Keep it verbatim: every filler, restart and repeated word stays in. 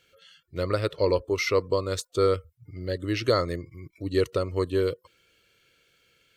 Nem lehet alaposabban ezt megvizsgálni? Úgy értem, hogy